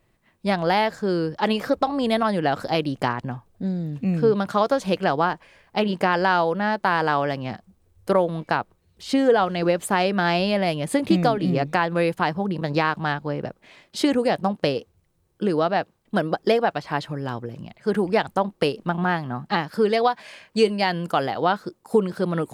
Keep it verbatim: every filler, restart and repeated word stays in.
อย่างแรกคืออันนี้คือต้องมีแน่นอนอยู่แล้วคือ ไอ ดี card เนาะคือมันเขาก็จะเช็คแหละว่า ไอ ดี card เราหน้าตาเราอะไรเงี้ยตรงกับชื่อเราในเว็บไซต์ไหมอะไรเงี้ยซึ่งที่เกาหลีการ verify พวกนี้มันยากมากเว้ยแบบชื่อทุกอย่างต้องเป๊ะหรือว่าแบบเหมือนเลขบัตรประชาชนเราอะไรเงี้ยคือทุกอย่างต้องเป๊ะมากๆเนาะอ่ะคือเรียกว่ายืนยันก่อนแหละว่าคุณคือมนุษย์